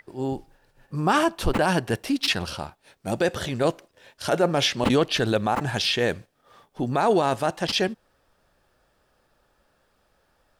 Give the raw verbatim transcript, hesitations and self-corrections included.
הוא מה התודעה הדתית שלך? מהרבה בחינות, אחד המשמעויות של למען השם, הוא מהו אהבת השם?